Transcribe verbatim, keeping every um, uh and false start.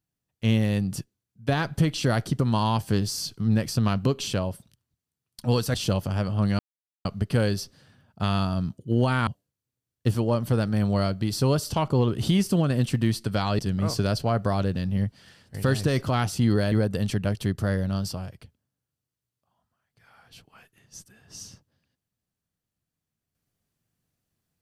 And that picture I keep in my office next to my bookshelf. Well, it's a shelf I haven't hung up because, um, wow, if it wasn't for that man, where I'd be. So let's talk a little bit. He's the one that introduced the value to me. Oh. So that's why I brought it in here. Very First nice. day of class, he read, he read the introductory prayer, and I was like, oh my gosh, what is this?